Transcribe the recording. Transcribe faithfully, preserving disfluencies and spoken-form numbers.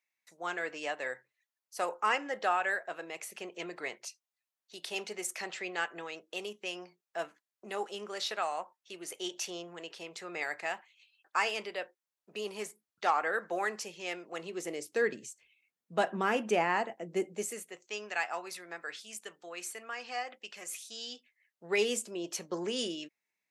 one or the other. So I'm the daughter of a Mexican immigrant. He came to this country not knowing anything of no English at all. He was eighteen when he came to America. I ended up being his daughter, born to him when he was in his thirties. But my dad, th- this is the thing that I always remember. He's the voice in my head because he raised me to believe